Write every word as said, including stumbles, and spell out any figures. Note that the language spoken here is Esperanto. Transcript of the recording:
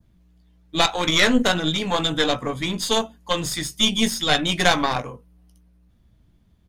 La orientan limon de la provinco konsistigis la Nigra Maro.